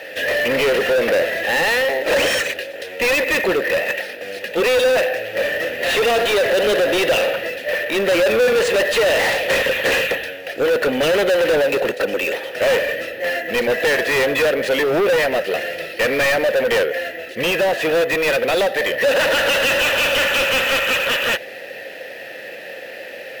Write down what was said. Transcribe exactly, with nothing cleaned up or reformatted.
இங்க இருக்கிற திருப்பி கொடுக்க புரியல. சிவாஜிய கொன்னது நீதான். இந்த எம்எம்எஸ் வச்ச உனக்கு மரண தண்டனை வாங்கி கொடுக்க முடியும். நீ மொட்டை அடிச்சு எம்ஜிஆர் சொல்லி ஊரை ஏமாத்தலாம், என்ன ஏமாத்த முடியாது. நீதான் சிவாஜின்னு எனக்கு நல்லா தெரியும்.